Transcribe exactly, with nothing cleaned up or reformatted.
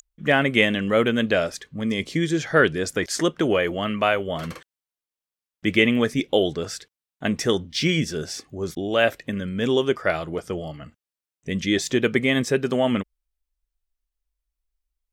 down again and wrote in the dust. When the accusers heard this, they slipped away one by one, beginning with the oldest, until Jesus was left in the middle of the crowd with the woman. Then Jesus stood up again and said to the woman,